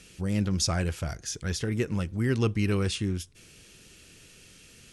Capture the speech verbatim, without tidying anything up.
random side effects. And I started getting like weird libido issues.